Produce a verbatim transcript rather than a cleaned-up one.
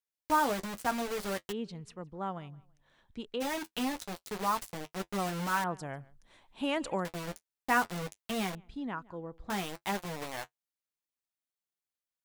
Flowers and summer resort agents were blowing. The air answers to wassail were growing milder. Hand organs, fountains, and pinochle were playing everywhere.